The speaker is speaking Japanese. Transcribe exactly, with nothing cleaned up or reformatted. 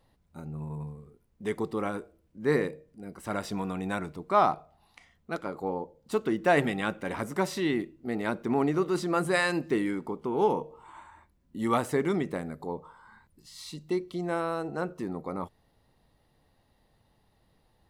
あのデコトラでなんか晒し者になるとか、なんかこうちょっと痛い目にあったり恥ずかしい目にあってもう二度としませんっていうことを言わせるみたいな、こう詩的ななんていうのかな、